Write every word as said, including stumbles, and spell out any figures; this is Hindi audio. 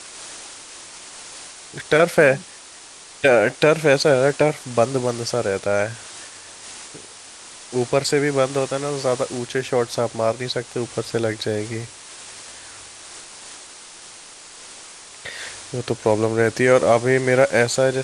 टर्फ है। ट- टर्फ ऐसा है, टर्फ बंद बंद सा रहता है। ऊपर से भी बंद होता है ना, तो ज्यादा ऊंचे शॉट्स आप मार नहीं सकते, ऊपर से लग जाएगी। वो तो प्रॉब्लम रहती है। और अभी मेरा ऐसा है